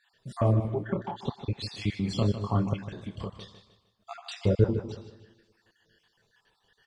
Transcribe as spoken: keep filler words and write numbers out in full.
from what your proposal links to some of the content that you put together with